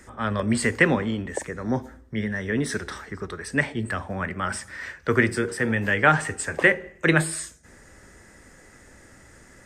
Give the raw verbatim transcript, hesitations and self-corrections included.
あの、見せてもいいんですけども、見えないようにするということですね。インターホンあります。独立洗面台が設置されております。